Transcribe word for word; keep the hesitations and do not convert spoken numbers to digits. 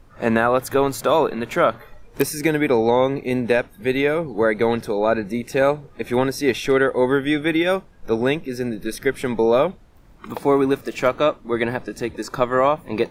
And now let's go install it in the truck. This is going to be the long, in-depth video where I go into a lot of detail. If you want to see a shorter overview video, the link is in the description below. Before we lift the truck up, we're going to have to take this cover off and get